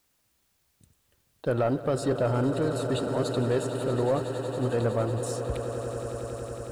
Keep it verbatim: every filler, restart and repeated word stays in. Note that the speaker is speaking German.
Der landbasierte Handel zwischen Ost und West verlor an Relevanz.